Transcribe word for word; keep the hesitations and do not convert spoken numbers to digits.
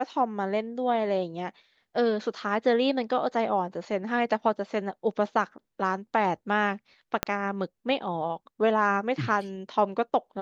ก็ทอมมาเล่นด้วยอะไรอย่างเงี้ยเออสุดท้ายเจอรี่มันก็เอาใจอ่อนจะเซ็นให้แต่พอจะเซ็นอะอุปสรรคล้านแปดมากปากกาหมึกไม่ออกเวลาไม่ทันทอมก็ตกน